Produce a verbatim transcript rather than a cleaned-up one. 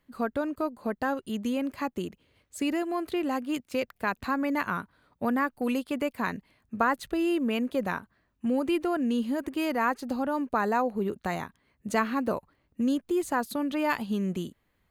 ᱜᱷᱚᱴᱚᱱ ᱠᱚ ᱜᱷᱚᱴᱟᱣ ᱤᱫᱤᱭᱮᱱ ᱠᱷᱟᱹᱛᱤᱨ ᱥᱤᱨᱟᱹ ᱢᱚᱱᱛᱨᱤ ᱞᱟᱹᱜᱤᱫ ᱪᱮᱫ ᱠᱟᱛᱷᱟ ᱢᱮᱱᱟᱜᱼᱟ ᱚᱱᱟ ᱠᱩᱞᱤ ᱠᱮᱫᱮ ᱠᱷᱟᱱ ᱵᱟᱡᱯᱮᱭᱤᱭ ᱢᱮᱱ ᱠᱮᱫᱟ, ''ᱢᱳᱫᱤ ᱫᱚ ᱱᱤᱦᱟᱹᱛ ᱜᱮ ᱨᱟᱡᱽ ᱫᱷᱚᱨᱚᱢ ᱯᱟᱞᱟᱣ ᱦᱩᱭᱩᱜ ᱛᱟᱭᱟ, ᱡᱟᱦᱟᱸ ᱫᱚ ᱱᱤᱛᱤ ᱥᱟᱥᱚᱱ ᱨᱮᱭᱟᱜ ᱦᱤᱱᱫᱤ᱾